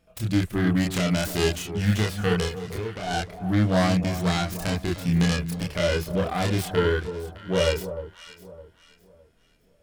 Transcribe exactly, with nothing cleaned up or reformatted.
To do free reach out message, you just heard it. Go back, rewind these last ten to fifteen minutes, because what I just heard was